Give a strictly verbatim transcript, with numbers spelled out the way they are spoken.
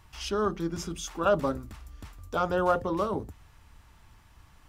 sure to hit the subscribe button down there right below.